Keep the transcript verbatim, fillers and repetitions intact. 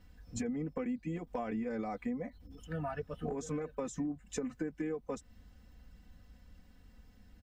जमीन पड़ी थी वो पहाड़िया इलाके में, उसमें हमारे पशु उसमें पशु चलते थे और पशु